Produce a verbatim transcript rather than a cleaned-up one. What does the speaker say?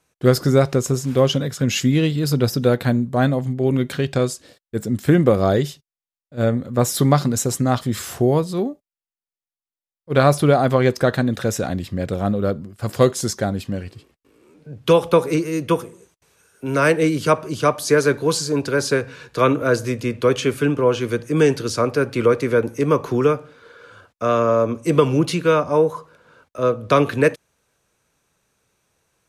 Du hast gesagt, dass das in Deutschland extrem schwierig ist und dass du da kein Bein auf den Boden gekriegt hast, jetzt im Filmbereich, ähm, was zu machen. Ist das nach wie vor so? Oder hast du da einfach jetzt gar kein Interesse eigentlich mehr dran oder verfolgst es gar nicht mehr richtig? Doch, doch, ich, doch. Nein, ich habe ich hab sehr, sehr großes Interesse dran. Also die, die deutsche Filmbranche wird immer interessanter, die Leute werden immer cooler, ähm, immer mutiger auch, äh, dank Netflix.